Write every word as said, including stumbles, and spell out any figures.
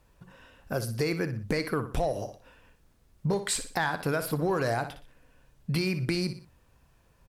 That's David Baker Paul. Books at, that's the word at, D B